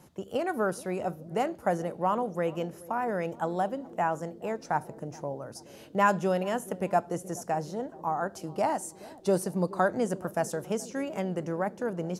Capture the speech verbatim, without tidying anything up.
the anniversary of then-President Ronald Reagan firing eleven thousand air traffic controllers. Now joining us to pick up this discussion are our two guests. Joseph McCartin is a professor of history and the director of the